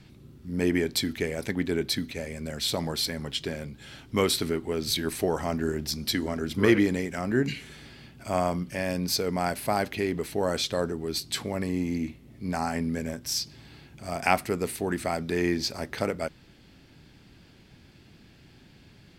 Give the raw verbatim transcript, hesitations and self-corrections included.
maybe a two K. I think we did a two K in there somewhere sandwiched in. Most of it was your four hundreds and two hundreds, maybe right. an eight hundred. Um, and so my five K before I started was twenty-nine minutes. Uh, after the forty-five days, I cut it by